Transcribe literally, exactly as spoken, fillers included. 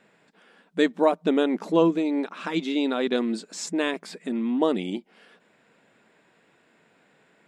They've brought the men clothing, hygiene items, snacks, and money.